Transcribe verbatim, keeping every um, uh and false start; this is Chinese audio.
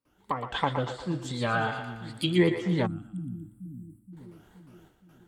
摆摊的市集啊、音乐季啊，